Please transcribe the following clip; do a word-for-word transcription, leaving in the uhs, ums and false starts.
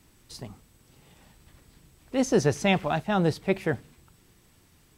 This is a sample. I found this picture